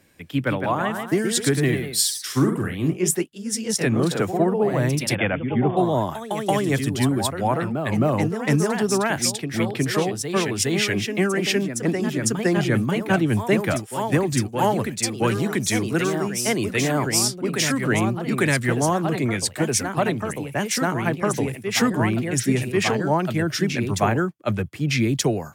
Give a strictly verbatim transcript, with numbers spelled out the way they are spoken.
To keep it alive, there's good news. TruGreen is the easiest and most affordable way to get a beautiful lawn. All you have to do is water and mow, and they'll do the rest. Weed control, fertilization, aeration, and even some things you might not even think of. They'll do all of it. Well, you could do literally anything else. With TruGreen, you can have your lawn looking as good as a putting green. That's not hyperbole. TruGreen is the official lawn care treatment provider of the P G A Tour.